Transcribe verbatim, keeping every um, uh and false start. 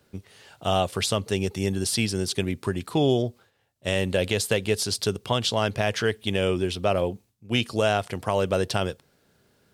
uh, for something at the end of the season that's going to be pretty cool. And I guess that gets us to the punchline, Patrick. You know, there's about a week left, and probably by the time it